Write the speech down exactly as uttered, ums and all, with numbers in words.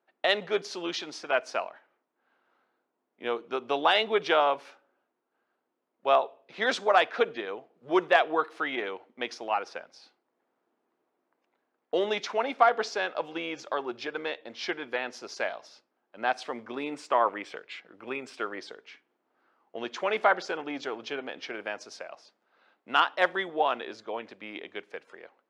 and good solutions to that seller. You know, the, the language of, well, here's what I could do, would that work for you, makes a lot of sense. Only twenty-five percent of leads are legitimate and should advance the sales. And that's from Gleanstar Research, or Gleanstar Research. Only twenty-five percent of leads are legitimate and should advance the sales. Not every one is going to be a good fit for you.